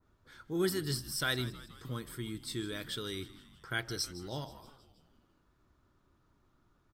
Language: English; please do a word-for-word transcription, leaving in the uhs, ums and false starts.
What was the deciding point for you to actually practice law?